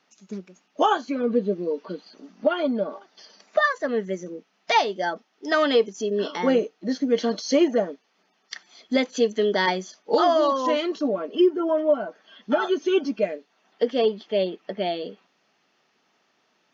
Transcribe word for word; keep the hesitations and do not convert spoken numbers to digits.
Whilst you're invisible, because why not? Whilst I'm invisible. There you go. No one able to see me. And wait, this could be a chance to save them. Let's save them, guys. Or oh. walk straight into one. Either one works. Now oh. you see it again. Okay, okay, okay.